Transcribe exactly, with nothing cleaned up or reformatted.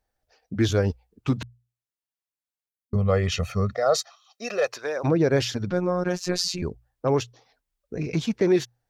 bizony tud olaj és a földgáz, illetve a magyar esetben a recesszió. Na most egy hitemész